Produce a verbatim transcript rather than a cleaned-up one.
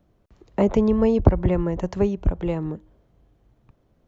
это не мои проблемы это твои проблемы